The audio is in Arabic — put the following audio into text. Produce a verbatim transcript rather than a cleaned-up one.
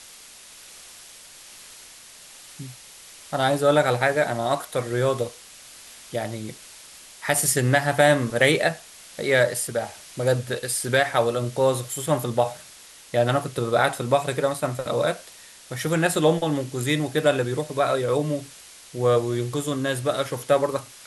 انا عايز اقول لك على حاجه، انا اكتر رياضه يعني حاسس انها فاهم رايقه هي السباحه، بجد السباحه والانقاذ خصوصا في البحر. يعني انا كنت ببقى قاعد في البحر كده مثلا في اوقات، بشوف الناس اللي هم المنقذين وكده اللي بيروحوا بقى يعوموا و- وينقذوا الناس بقى، شفتها برضه